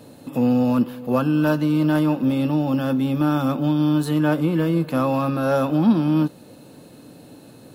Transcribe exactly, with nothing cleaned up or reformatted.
والذين يؤمنون بما أنزل إليك وما أنزل